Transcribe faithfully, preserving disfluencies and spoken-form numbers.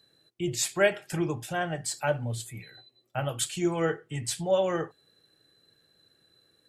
It spread through the planet's atmosphere and obscured its more